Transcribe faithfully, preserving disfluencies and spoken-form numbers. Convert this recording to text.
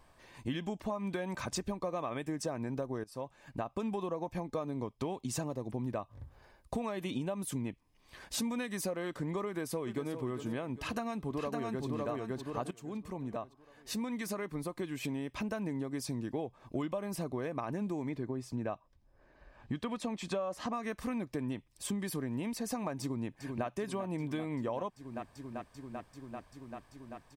일부 포함된 가치평가가 마음에 들지 않는다고 해서 나쁜 보도라고 평가하는 것도 이상하다고 봅니다. 콩아이디 이남숙님. 신문의 기사를 근거를 대서 의견을 보여주면 타당한 보도라고 타당한 여겨집니다. 여겨집니다. 아주 좋은 프로입니다. 신문 기사를 분석해 주시니 판단 능력이 생기고 올바른 사고에 많은 도움이 되고 있습니다. 유튜브 청취자 사막의 푸른 늑대님, 순비소리님, 세상만지고님, 라떼조아님 등 여러